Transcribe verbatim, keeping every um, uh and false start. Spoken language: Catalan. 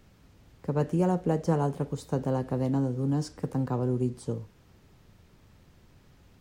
que batia la platja a l'altre costat de la cadena de dunes que tancava l'horitzó.